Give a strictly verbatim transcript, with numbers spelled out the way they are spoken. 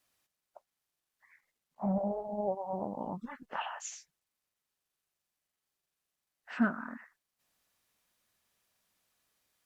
おー、素晴らしい。はい。